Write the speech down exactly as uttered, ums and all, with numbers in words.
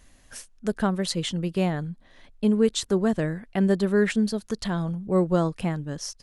The conversation began, in which the weather and the diversions of the town were well canvassed.